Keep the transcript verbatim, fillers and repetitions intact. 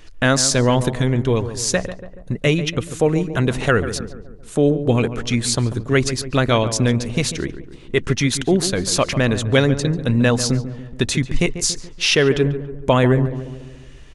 As Sir Arthur Conan Doyle has said, an age of folly and of heroism, for while it produced some of the greatest blackguards known to history, it produced also such men as Wellington and Nelson, the two Pitts, Sheridan, Byron,